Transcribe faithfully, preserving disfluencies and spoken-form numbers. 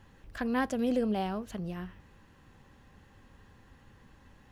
ครั้งหน้าจะไม่ลืมแล้วสัญญา